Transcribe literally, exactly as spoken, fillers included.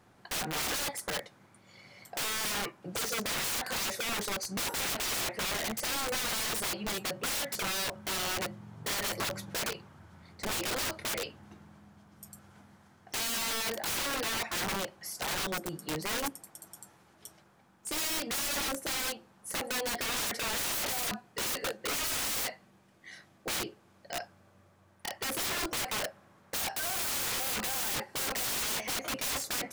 I'm not an expert. Um, this is the hair color change, looks nothing like a hair color until you realize that you make the beard tall and then it looks pretty. To make it look pretty. And I don't know how many styles we'll be using. See, this is like something like a hair tie. Wait, uh, does that look like a, uh, oh my god, okay, I think I spent